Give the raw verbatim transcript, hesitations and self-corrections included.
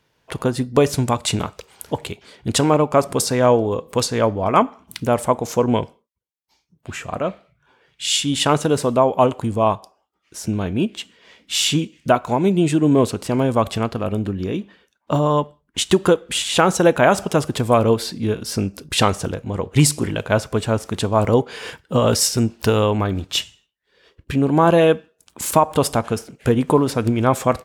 că zic, băi, sunt vaccinat. Ok, în cel mai rău caz pot să iau, pot să iau boala, dar fac o formă ușoară și șansele să o dau altcuiva sunt mai mici și dacă oamenii din jurul meu, soția mea e vaccinată la rândul ei, uh, știu că șansele ca ea să pățească ceva rău sunt șansele, mă rog, riscurile ca ea să pățească ceva rău uh, sunt uh, mai mici. Prin urmare, faptul ăsta că pericolul s-a diminuat foarte